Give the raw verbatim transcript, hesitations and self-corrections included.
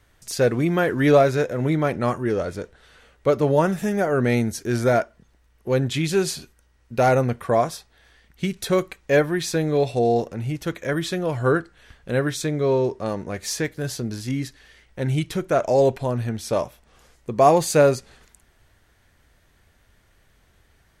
said we might realize it and we might not realize it. But the one thing that remains is that when Jesus died on the cross, he took every single hole and he took every single hurt and every single um, like sickness and disease, and he took that all upon himself. The Bible says